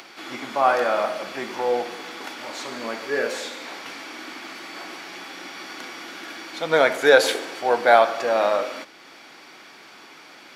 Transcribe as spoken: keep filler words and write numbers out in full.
You can buy a, a big roll, well, something like this. Something like this for about uh,